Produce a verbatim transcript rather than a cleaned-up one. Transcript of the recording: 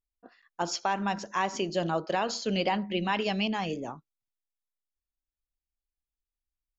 els fàrmacs àcids o neutrals s'uniran primàriament a ella.